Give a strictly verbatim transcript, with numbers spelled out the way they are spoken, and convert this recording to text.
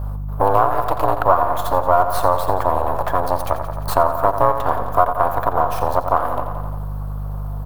We'll now have to connect wires to the broad source and drain of the transistor, so for a third time, photographic emulsion is applied.